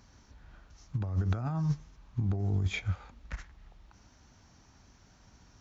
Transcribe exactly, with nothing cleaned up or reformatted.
Богдан Булычев.